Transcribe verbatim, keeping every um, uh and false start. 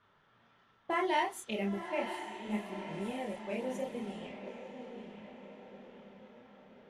Palas era mujer, la compañía de juegos de Atenea.